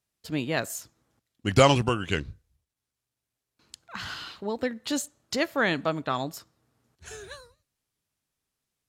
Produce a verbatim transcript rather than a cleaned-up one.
To me, yes. McDonald's or Burger King? Well, they're just different by McDonald's.